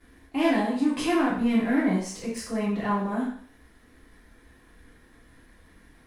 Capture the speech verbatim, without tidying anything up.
"Anna, you cannot be in earnest!" exclaimed Alma.